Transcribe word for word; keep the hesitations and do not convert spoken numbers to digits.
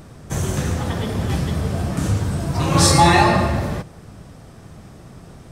Smile.